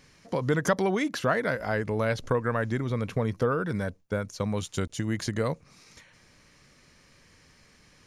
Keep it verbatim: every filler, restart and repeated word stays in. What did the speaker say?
Well, it's been a couple of weeks, right? I, I the last program I did was on the twenty-third, and that that's almost uh, two weeks ago.